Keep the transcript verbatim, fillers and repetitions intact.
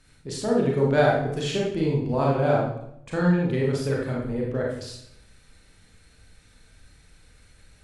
They started to go back, but the ship, being blotted out, turned and gave us their company at breakfast.